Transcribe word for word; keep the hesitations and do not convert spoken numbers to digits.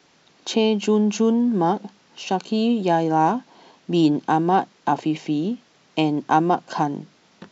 Chay Jung Jun Mark Shaikh Yahya Bin Ahmed Afifi and Ahmad Khan